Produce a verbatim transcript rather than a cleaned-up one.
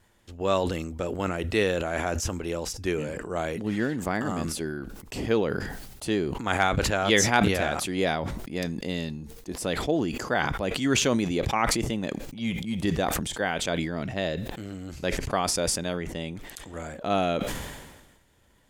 welding, but when I did, I had somebody else do it, right? Well, your environments um, are killer too. My habitats, yeah, your habitats yeah. are yeah, and and it's like holy crap! Like you were showing me the epoxy thing that you you did that from scratch out of your own head, mm. like the process and everything, right? Uh,